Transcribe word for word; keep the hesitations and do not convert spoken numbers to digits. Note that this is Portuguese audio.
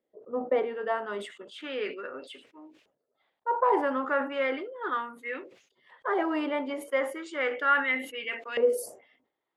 no período da noite contigo? Eu, tipo, rapaz, eu nunca vi ele não, viu? Aí o William disse desse jeito, ó, minha filha, pois